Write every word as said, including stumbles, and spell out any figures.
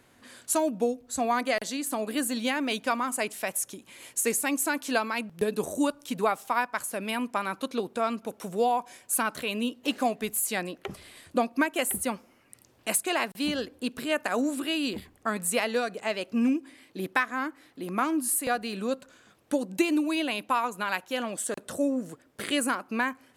sont beaux, sont engagés, sont résilients, mais ils commencent à être fatigués. C'est cinq cents kilomètres de route qu'ils doivent faire par semaine pendant toute l'automne pour pouvoir s'entraîner et compétitionner. Donc, ma question, est-ce que la Ville est prête à ouvrir un dialogue avec nous, les parents, les membres du C A des Loutres, pour dénouer l'impasse dans laquelle on se trouve présentement